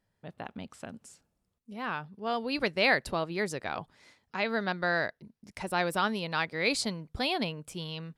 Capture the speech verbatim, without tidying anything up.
if that makes sense. Yeah. Well, we were there twelve years ago. I remember because I was on the inauguration planning team